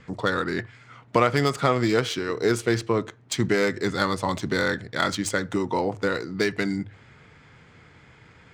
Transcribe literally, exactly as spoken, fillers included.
clarity. But I think that's kind of the issue. Is Facebook too big? Is Amazon too big? As you said, Google. They're, they've been